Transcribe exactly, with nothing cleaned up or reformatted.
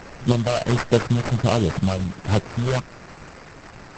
Man war echt, das muss ich alles. Man hat hier